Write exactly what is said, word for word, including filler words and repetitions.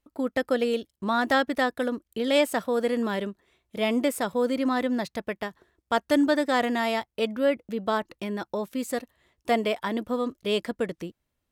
കൂട്ടക്കൊലയിൽ മാതാപിതാക്കളും ഇളയ സഹോദരന്മാരും രണ്ട് സഹോദരിമാരും നഷ്ടപ്പെട്ട പത്തൊൻപതുകാരനായ എഡ്വേർഡ് വിബാർട്ട് എന്ന ഓഫീസർ തന്റെ അനുഭവം രേഖപ്പെടുത്തി.